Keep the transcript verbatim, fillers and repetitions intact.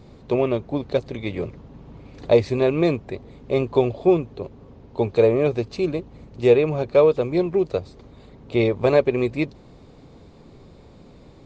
Tomó Ancud, Castro y Quellón. Adicionalmente, en conjunto con Carabineros de Chile, llevaremos a cabo también rutas que van a permitir